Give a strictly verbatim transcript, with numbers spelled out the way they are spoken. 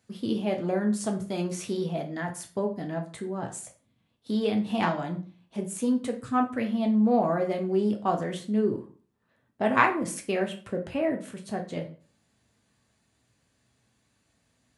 he had learned some things he had not spoken of to us. He and Helen had seemed to comprehend more than we others knew. But I was scarce prepared for such a